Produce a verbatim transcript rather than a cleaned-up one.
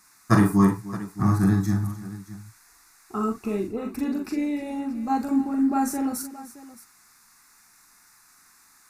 stare fuori, fare fuori, una cosa del genere, una cosa del genere. Ah, ok, eh, credo che vada un po' in base alla